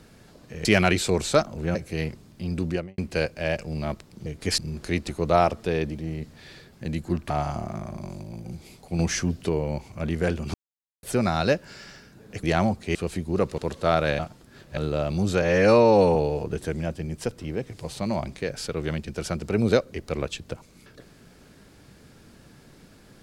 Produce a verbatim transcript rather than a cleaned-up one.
eh, sia una risorsa, ovviamente, che indubbiamente è una, eh, che un critico d'arte e di, e di cultura conosciuto a livello nazionale, e crediamo che la sua figura può portare al museo determinate iniziative che possano anche essere ovviamente interessanti per il museo e per la città.